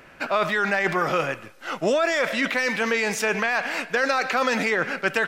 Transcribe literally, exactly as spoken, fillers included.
of your neighborhood? What if you came to me and said, Matt, they're not coming here, but they're